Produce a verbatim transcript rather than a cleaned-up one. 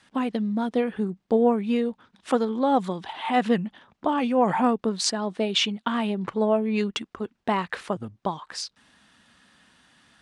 by the mother who bore you, for the love of heaven, by your hope of salvation, I implore you to put back for the box."